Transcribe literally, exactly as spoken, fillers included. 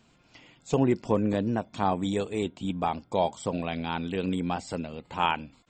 ทรงฤทธิ์ผลเงินนักข่าว วี โอ เอ ที่บางกอกส่งรายงานเรื่องนี้มาเสนอทาน